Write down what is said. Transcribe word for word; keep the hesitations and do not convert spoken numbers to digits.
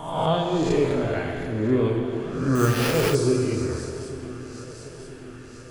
Oh, yeah, really, really,